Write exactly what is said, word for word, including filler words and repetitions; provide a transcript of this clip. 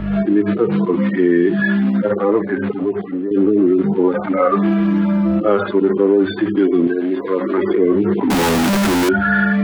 porque acaba que estamos viviendo un gobernar sobre todo el sitio donde hemos trabajado como